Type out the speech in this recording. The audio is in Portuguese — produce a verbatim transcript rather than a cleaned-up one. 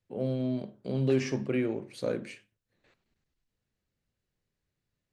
um, um Deus superior, percebes?